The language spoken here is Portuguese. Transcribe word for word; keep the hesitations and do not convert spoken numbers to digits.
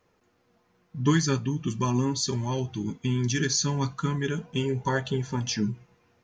Dois adultos balançam alto em direção à câmera em um parque infantil.